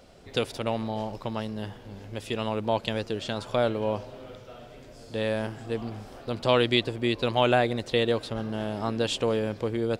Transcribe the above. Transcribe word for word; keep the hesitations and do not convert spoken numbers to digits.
Tufft för dem att komma in med fyra noll i baken, vet hur det känns själv. Och det, det, de tar det byte för byte, de har lägen i tredje också, men Anders står ju på huvudet